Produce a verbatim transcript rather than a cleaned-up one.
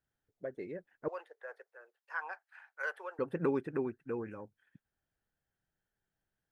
ba chỉ á, à, quên thịt, thịt, thịt thăn á, à, quên lộn thịt đùi, thịt đùi, thịt đùi lộn.